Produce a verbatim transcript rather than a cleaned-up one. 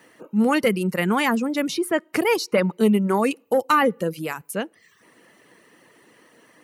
Multe dintre noi ajungem și să creștem în noi o altă viață,